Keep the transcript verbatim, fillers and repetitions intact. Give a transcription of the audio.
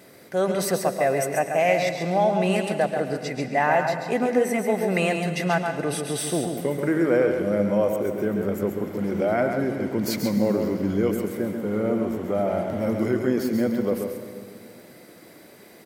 tanto seu papel estratégico no aumento da produtividade e no desenvolvimento de Mato Grosso do Sul. Foi um privilégio, né, nós termos essa oportunidade, quando se comemora o jubileu, sessenta anos da, né, do reconhecimento das